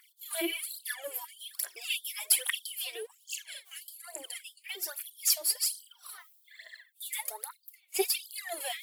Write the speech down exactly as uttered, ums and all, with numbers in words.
Oui, à nouveau, internet et la théorie du vélo vont nous donner plus d'informations ce soir. En attendant, c'est une nouvelle.